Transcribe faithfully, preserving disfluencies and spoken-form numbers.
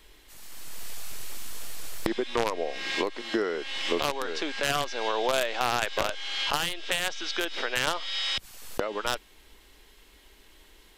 Keep it normal. Looking good. Looking oh, we're good. At two thousand. We're way high, but high and fast is good for now. Yeah, we're not